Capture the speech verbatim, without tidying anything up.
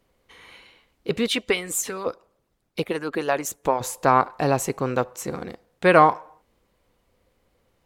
E più ci penso e credo che la risposta è la seconda opzione. Però